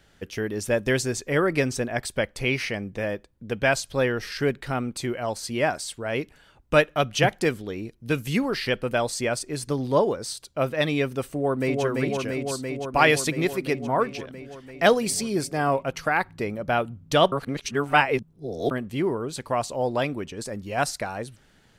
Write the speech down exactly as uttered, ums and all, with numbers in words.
Richard, is that there's this arrogance and expectation that the best players should come to L C S, right? But objectively, the viewership of L C S is the lowest of any of the four major four regions major, four major, by a significant major, margin. Major, major, L E C is now attracting about double current viewers across all languages. And yes, guys,